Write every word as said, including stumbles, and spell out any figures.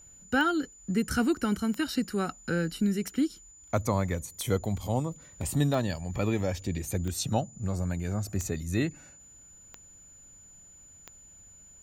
Parle des travaux que tu es en train de faire chez toi. Euh, tu nous expliques ? Attends Agathe, tu vas comprendre. La semaine dernière, mon padré va acheter des sacs de ciment dans un magasin spécialisé.